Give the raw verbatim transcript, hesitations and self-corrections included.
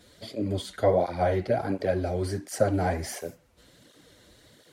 in Muskauer Heide an der Lausitzer Neiße.